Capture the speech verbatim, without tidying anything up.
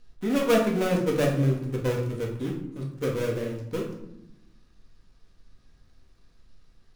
Do not recognize the government at the bottom of the heap, but where they stood.